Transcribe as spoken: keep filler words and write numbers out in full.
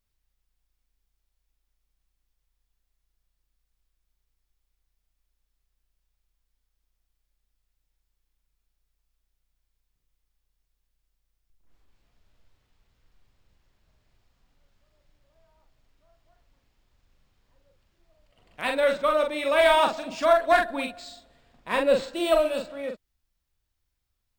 And there's going to be layoffs and short work weeks. And the steel industry is